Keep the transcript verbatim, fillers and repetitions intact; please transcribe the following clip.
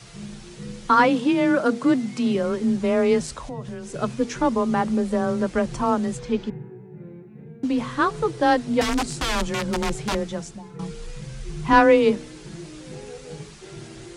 I hear a good deal in various quarters of the trouble Mademoiselle Le Breton is taking. On behalf of that young soldier who was here just now, Harry...